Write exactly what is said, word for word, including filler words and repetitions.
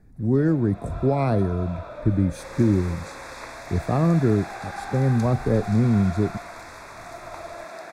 We're required to be stewards. If I understand what that means, it